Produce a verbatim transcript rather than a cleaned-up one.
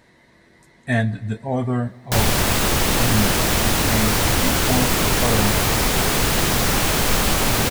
and the other of